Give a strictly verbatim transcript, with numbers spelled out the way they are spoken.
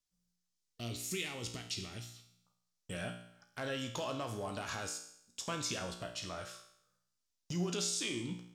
uh, three hours battery life. Yeah. And then you've got another one that has twenty hours battery life. You would assume